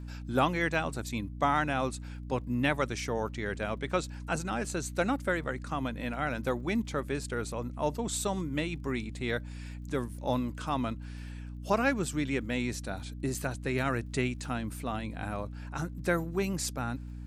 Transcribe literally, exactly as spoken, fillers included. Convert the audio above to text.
Long-eared owls, I've seen barn owls, but never the short-eared owl, because as Niall says, they're not very, very common in Ireland. They're winter visitors, although some may breed here, they're uncommon. What I was really amazed at is that they are a daytime flying owl, and their wingspan,